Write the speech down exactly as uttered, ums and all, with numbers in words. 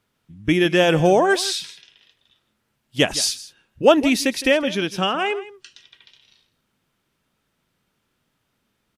Beat a dead horse? Yes. yes. one d six damage at a time?